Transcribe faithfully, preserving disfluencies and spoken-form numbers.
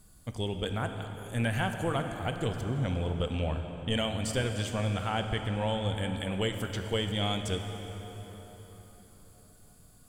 a little bit. Not in the half court, I'd, I'd go through him a little bit more. You know, instead of just running the high pick and roll and, and wait for Terquavion to